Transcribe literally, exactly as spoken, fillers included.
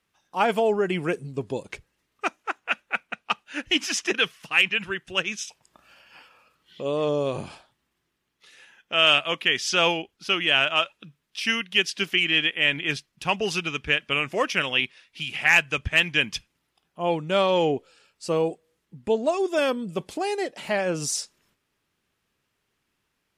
I've already written the book. He just did a find and replace. Uh, uh okay, so so yeah, uh, Chewd gets defeated and is tumbles into the pit, but unfortunately, he had the pendant. Oh no. So below them, the planet has